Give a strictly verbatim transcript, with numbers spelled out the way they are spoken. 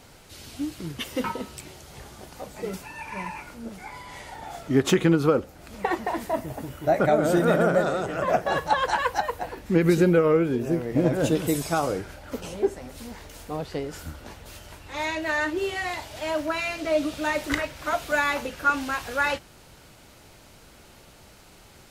You get chicken as well? That comes in in a minute. Maybe it's in there already. There we go. Have chicken curry. Amazing. Oh, cheese. And uh, here, uh, when they would like to make top rice become rice.